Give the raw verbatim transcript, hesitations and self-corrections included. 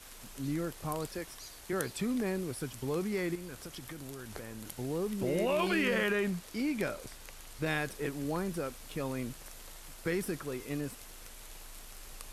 New York politics. Here are two men with such bloviating, that's such a good word, Ben, bloviating, bloviating. egos that it winds up killing basically innocent